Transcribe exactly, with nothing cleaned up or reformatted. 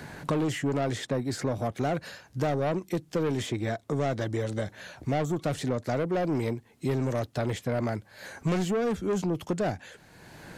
qilish yo'nalishidagi islohotlar davom ettirilishiga va'da berdi. Mavzu tafsilotlari bilan men Elmurod tanishtiraman. Mirziyoyev o'z nutqida